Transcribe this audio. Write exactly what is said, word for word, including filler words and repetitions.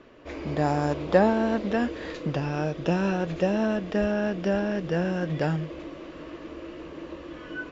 Да, да, да, да, да, да, да, да, да, да.